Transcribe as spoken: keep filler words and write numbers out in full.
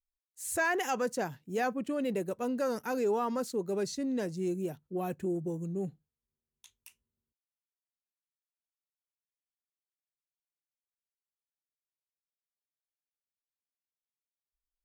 Sani Abacha ya fito ne daga ɓangaren arewa maso gabashin Najeriya, wato Borno.